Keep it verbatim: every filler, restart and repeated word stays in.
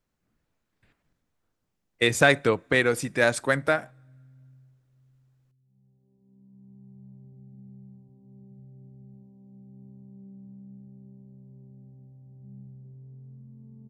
Exacto, pero si te das cuenta,